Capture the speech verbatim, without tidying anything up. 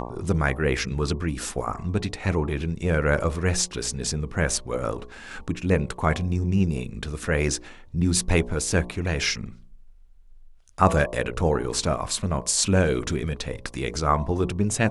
The migration was a brief one, but it heralded an era of restlessness in the press world, which lent quite a new meaning to the phrase newspaper circulation. Other editorial staffs were not slow to imitate the example that had been set